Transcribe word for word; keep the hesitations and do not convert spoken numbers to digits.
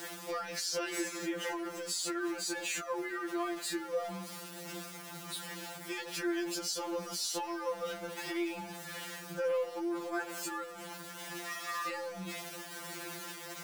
We're excited to be a part of this service, and sure we are going to um, enter into some of the sorrow and the pain that our Lord went through. And